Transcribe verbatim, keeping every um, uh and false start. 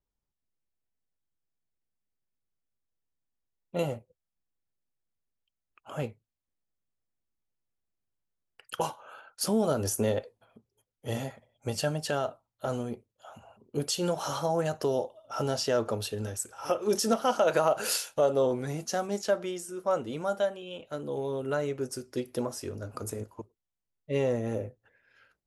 ええ、はい。あ、そうなんですね。ええ、めちゃめちゃ、あの、うちの母親と話し合うかもしれないです。は、うちの母が、あの、めちゃめちゃビーズファンで、未だに、あの、ライブずっと行ってますよ。なんか全国。ええ、ええ